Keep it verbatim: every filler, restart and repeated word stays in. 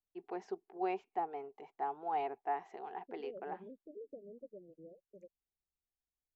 Y pues supuestamente está muerta, según las No, películas. no es técnicamente que murió, pero